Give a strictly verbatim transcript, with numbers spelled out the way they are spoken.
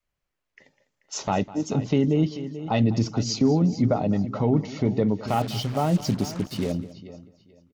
Zweitens empfehle ich, eine Diskussion über einen Code für demokratische Wahlen zu diskutieren.